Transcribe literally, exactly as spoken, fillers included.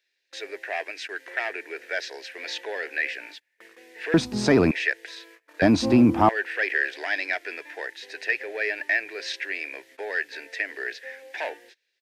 of the province were crowded with vessels from a score of nations. First sailing ships, then steam-powered freighters lining up in the ports to take away an endless stream of boards and timbers, pulp,